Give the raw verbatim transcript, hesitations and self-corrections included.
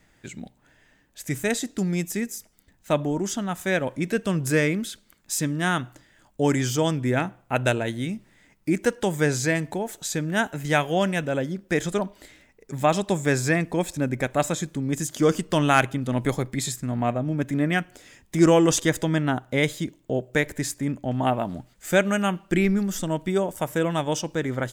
Στη θέση του Μίτσιτς θα μπορούσα να φέρω είτε τον James σε μια οριζόντια ανταλλαγή, είτε το Βεζένκοφ σε μια διαγώνια ανταλλαγή. Περισσότερο βάζω το Βεζένκοφ στην αντικατάσταση του Μίτσιτς και όχι τον Λάρκιν, τον οποίο έχω επίσης στην ομάδα μου, με την έννοια τι ρόλο σκέφτομαι να έχει ο παίκτης στην ομάδα μου. Φέρνω έναν premium στον οποίο θα θέλω να δώσω περιβραχή